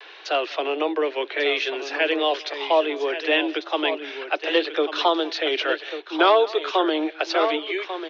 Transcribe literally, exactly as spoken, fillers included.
on a number of occasions, heading off to Hollywood, then becoming a political commentator, now becoming a sort of a